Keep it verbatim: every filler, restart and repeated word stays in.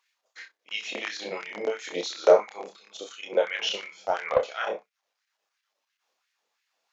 Wie viele Synonyme für die Zusammenkunft unzufriedener Menschen fallen euch ein?